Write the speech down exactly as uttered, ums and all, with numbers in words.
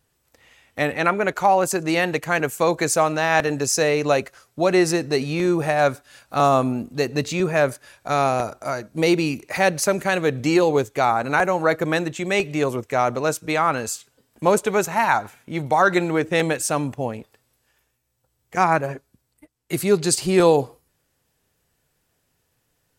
And, and I'm going to call us at the end to kind of focus on that and to say, like, what is it that you have um, that that you have uh, uh, maybe had some kind of a deal with God? And I don't recommend that you make deals with God, but let's be honest, most of us have. You've bargained with Him at some point. God, if you'll just heal